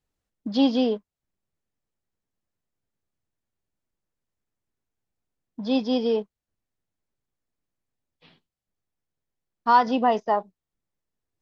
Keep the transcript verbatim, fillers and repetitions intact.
जी जी। जी जी जी। हाँ जी भाई साहब।